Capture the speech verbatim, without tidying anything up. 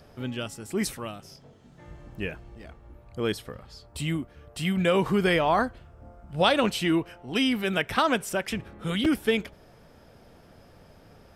of Injustice, at least for us. Yeah. Yeah. At least for us. Do you do you know who they are? Why don't you leave in the comments section who you think